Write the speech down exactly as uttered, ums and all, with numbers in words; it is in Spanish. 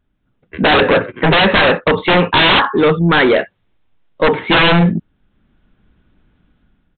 Dale, pues. Entonces, a ver, opción A, los mayas. Opción